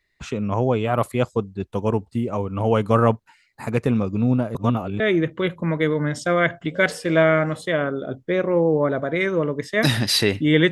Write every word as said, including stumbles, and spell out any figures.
ان هو يعرف ياخد التجارب دي او ان هو يجرب الحاجات المجنونه المجنونه. Y después como que comenzaba a explicársela, no sé, al, al perro o a la pared o a lo que sea, Sí. y el